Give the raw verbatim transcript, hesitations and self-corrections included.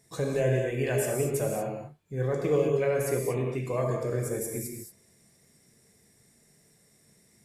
jendeari begira zabiltzala, irratiko deklarazio politikoak etorri zaizkizu.